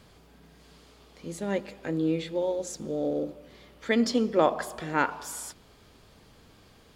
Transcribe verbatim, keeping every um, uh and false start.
These are like unusual, small printing blocks, perhaps.